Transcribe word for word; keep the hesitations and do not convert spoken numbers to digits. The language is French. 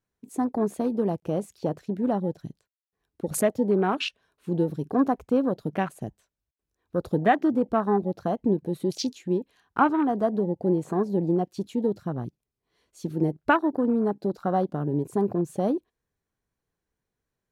cinq conseils de la Caisse qui attribue la retraite. Pour cette démarche, vous devrez contacter votre CARSAT. Votre date de départ en retraite ne peut se situer avant la date de reconnaissance de l'inaptitude au travail. Si vous n'êtes pas reconnu inapte au travail par le médecin conseil,